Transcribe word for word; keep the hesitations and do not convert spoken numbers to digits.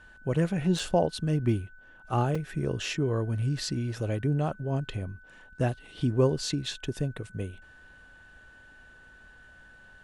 Whatever his faults may be, I feel sure when he sees that I do not want him, that he will cease to think of me.